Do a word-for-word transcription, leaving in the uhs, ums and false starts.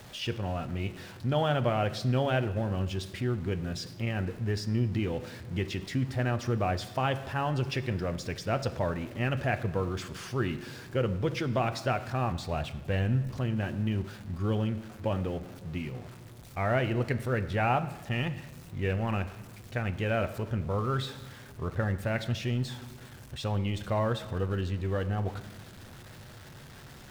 shipping all that meat. No antibiotics, no added hormones, just pure goodness. And this new deal gets you two ten ounce ribeyes, five pounds of chicken drumsticks, that's a party, and a pack of burgers for free. Go to butcherbox.com slash Ben, claim that new grilling bundle deal. All right, you looking for a job? Huh? You want to kind of get out of flipping burgers, or repairing fax machines, or selling used cars, whatever it is you do right now? Well,